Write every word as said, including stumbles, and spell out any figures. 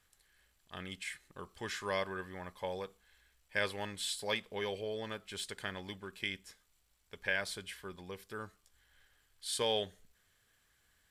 on each, or push rod, whatever you want to call it. Has one slight oil hole in it just to kind of lubricate the passage for the lifter. So